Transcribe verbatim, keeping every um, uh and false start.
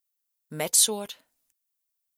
Matsort.